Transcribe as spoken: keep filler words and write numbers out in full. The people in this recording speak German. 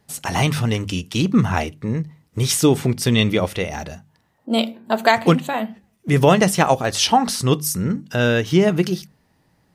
allein von den Gegebenheiten nicht so funktionieren wie auf der Erde. Nee, auf gar keinen Und Fall. Wir wollen das ja auch als Chance nutzen, äh, hier wirklich